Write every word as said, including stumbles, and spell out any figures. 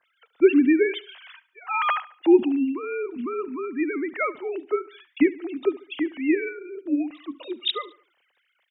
dinâmica à volta, que aponta que havia um urso de produção.